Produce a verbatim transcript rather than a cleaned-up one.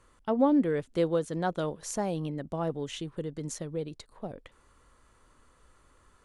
I wonder if there was another saying in the Bible she would have been so ready to quote.